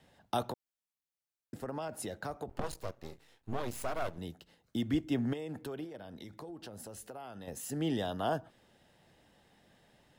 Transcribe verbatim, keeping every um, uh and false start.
Ako informacija kako postati moj saradnik i biti mentoriran i koučan sa strane Smiljana,